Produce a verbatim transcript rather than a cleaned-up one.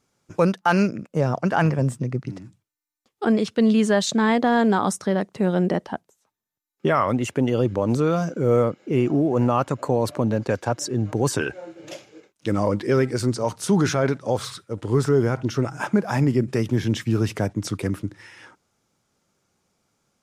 Und, an, ja, und angrenzende Gebiete. Und ich bin Lisa Schneider, Nahostredakteurin der Taz. Ja, und ich bin Erik Bonse, äh, E U- und NATO-Korrespondent der Taz in Brüssel. Genau, und Erik ist uns auch zugeschaltet aus Brüssel. Wir hatten schon mit einigen technischen Schwierigkeiten zu kämpfen.